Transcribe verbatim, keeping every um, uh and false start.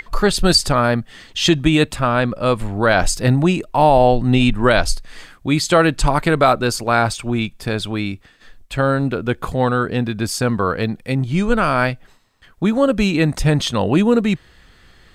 Christmas time should be a time of rest, and we all need rest. We started talking about this last week as we turned the corner into December, and, and you and I, we want to be intentional. We want to be